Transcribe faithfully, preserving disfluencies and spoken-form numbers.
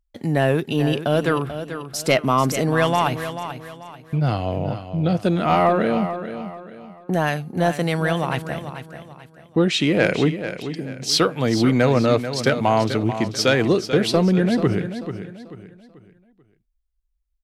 know any no, other, any other stepmoms, stepmoms in real life. In real life. No, no, nothing in I R L? No, nothing in real life. Where's she at? We, we, we certainly, certainly we know enough stepmoms that we could say, look, there's some in your neighborhood.